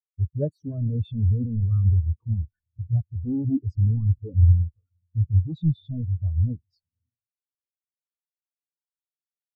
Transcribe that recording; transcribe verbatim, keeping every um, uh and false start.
The threats to our nation building around every corner. Adaptability is more important than ever. When conditions change without notice,